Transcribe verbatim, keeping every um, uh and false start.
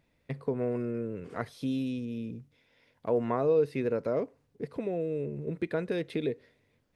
Es como un ají ahumado, deshidratado. Es como un, un picante de Chile.